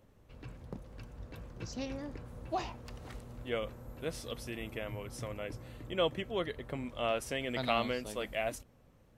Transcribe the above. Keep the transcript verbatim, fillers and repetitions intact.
It's here. What? Yo, this obsidian camo is so nice. You know, people are com uh, saying in the I comments, know, like, like ask.